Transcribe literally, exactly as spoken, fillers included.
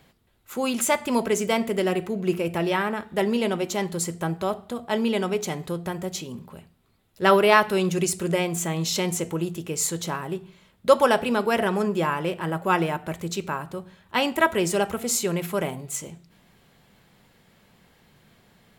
Fu il settimo presidente della Repubblica Italiana dal millenovecentosettantotto al millenovecentottantacinque. Laureato in giurisprudenza e in scienze politiche e sociali, dopo la Prima Guerra Mondiale, alla quale ha partecipato, ha intrapreso la professione forense.